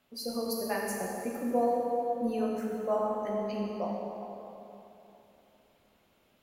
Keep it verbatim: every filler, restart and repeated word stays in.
also host events like pickleball, neon football, and paintball.